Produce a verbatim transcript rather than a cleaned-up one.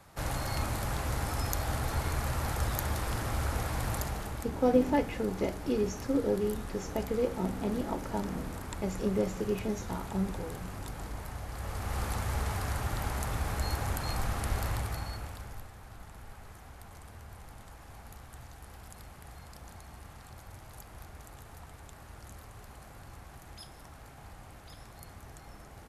He qualified through that it is too early to speculate on any outcome as investigations are ongoing.